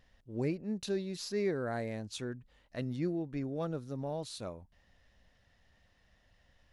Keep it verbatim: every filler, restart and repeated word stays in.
"Wait until you see her," I answered, "and you will be one of them also."